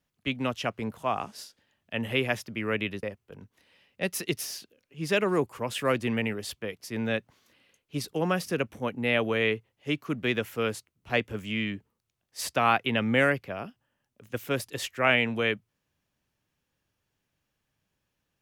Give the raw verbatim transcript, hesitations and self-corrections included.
big notch up in class, and he has to be ready to step. And it's it's he's at a real crossroads in many respects, in that he's almost at a point now where he could be the first pay-per-view star in America, the first Australian where